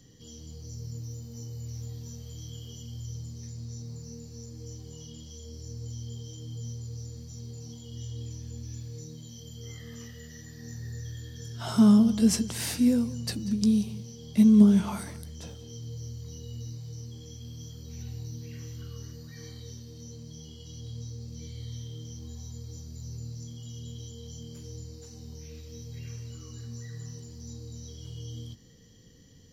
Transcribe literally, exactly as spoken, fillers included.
How does it feel to be in my heart?